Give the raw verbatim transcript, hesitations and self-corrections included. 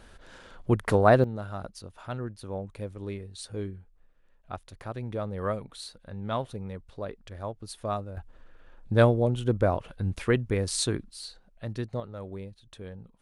would gladden the hearts of hundreds of old cavaliers who, after cutting down their oaks and melting their plate to help his father, now wandered about in threadbare suits and did not know where to turn